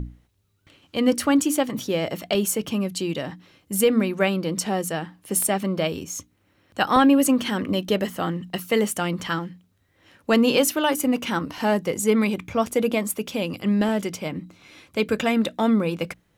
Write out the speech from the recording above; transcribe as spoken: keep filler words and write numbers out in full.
In the twenty-seventh year of Asa king of Judah, Zimri reigned in Tirzah for seven days. The army was encamped near Gibbethon, a Philistine town. When the Israelites in the camp heard that Zimri had plotted against the king and murdered him, they proclaimed Omri the